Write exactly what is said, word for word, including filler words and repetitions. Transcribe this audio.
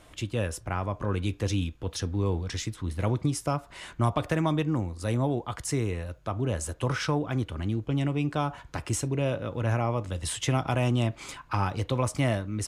Určitě zpráva pro lidi, kteří potřebují řešit svůj zdravotní stav. No a pak tady mám jednu zajímavou akci, ta bude Zetor Show, ani to není úplně novinka, taky se bude odehrávat ve Vysočina aréně a je to vlastně, my